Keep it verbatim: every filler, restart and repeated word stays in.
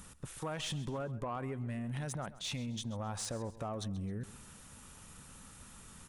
The flesh and blood body of man has not changed in the last several thousand years.